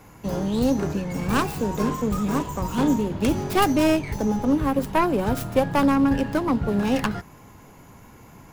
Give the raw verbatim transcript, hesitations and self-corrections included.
Nih, Bu Dina sudah punya pohon bibit cabai. Teman-teman harus tahu ya, setiap tanaman itu mempunyai